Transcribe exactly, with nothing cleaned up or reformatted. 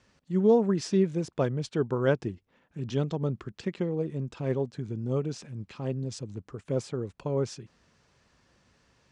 You will receive this by Mister Baretti, a gentleman particularly entitled to the notice and kindness of the professor of poesy.